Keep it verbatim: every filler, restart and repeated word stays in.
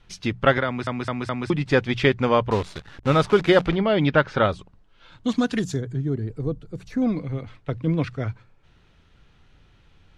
программы самые-самые будете отвечать на вопросы. Но, насколько я понимаю, не так сразу. Ну, смотрите, Юрий, вот в чем, так немножко